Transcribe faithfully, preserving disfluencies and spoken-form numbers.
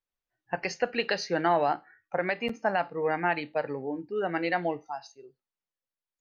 Aquesta aplicació nova permet instal·lar programari per l'Ubuntu de manera molt fàcil.